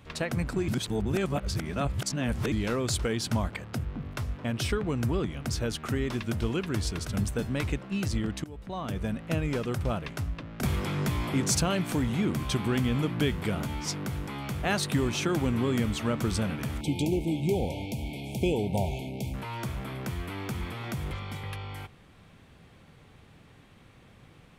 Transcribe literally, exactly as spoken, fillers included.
Technically, this will live enough to snap the aerospace market. And Sherwin-Williams has created the delivery systems that make it easier to apply than any other putty. It's time for you to bring in the big guns. Ask your Sherwin-Williams representative to deliver your Fill Ball.